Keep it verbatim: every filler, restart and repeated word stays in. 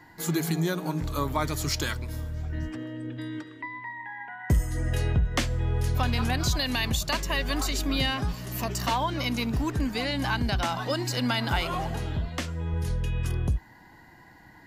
zu definieren und äh, weiter zu stärken. Von den Menschen in meinem Stadtteil wünsche ich mir Vertrauen in den guten Willen anderer und in meinen eigenen.